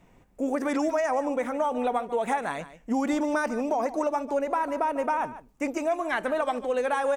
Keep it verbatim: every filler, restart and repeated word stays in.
กูก็จะไปรู้ไหมว่ามึงไปข้างนอกมึงระวังตัวแค่ไหนอยู่ดีมึงมาถึงมึงบอกให้กูระวังตัวในบ้านในบ้านในบ้านจริงๆแล้วมึงอาจจะไม่ระวังตัวเลยก็ได้เว้ย